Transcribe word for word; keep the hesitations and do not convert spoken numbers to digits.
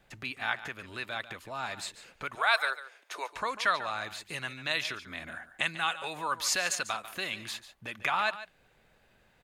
to be active and live active lives, but rather to approach our lives in a measured manner and not over-obsess about things that God